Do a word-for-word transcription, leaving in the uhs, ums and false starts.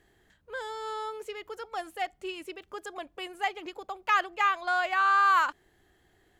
มึงชีวิตกูจะเหมือนเศรษฐีชีวิตกูจะเหมือนปรินเซสอย่างที่กูต้องการทุกอย่างเลยอะ